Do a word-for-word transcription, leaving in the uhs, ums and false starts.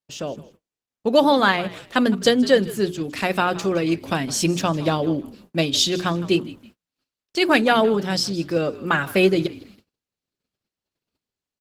受。不过后来，他们真正自主开发出了一款新创的药物——美施康定。这款药物它是一个吗啡的药。